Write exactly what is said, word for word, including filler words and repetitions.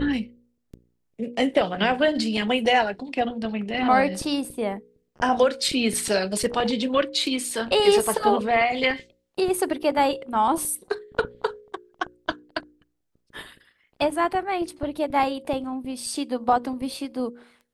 Ai, então, mas não é a Wandinha, a mãe dela. Como que é o nome da mãe dela? É Mortícia. a Mortiça. Você pode ir de Mortiça, porque já tá ficando Isso, velha. isso, porque daí. Nossa, exatamente, porque daí tem um vestido, bota um vestido